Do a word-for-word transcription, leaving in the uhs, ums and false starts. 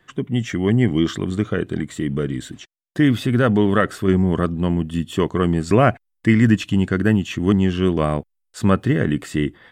чтоб ничего не вышло, вздыхает Алексей Борисович. Ты всегда был враг своему родному дитё, кроме зла, ты Лидочке никогда ничего не желал. Смотри, Алексей,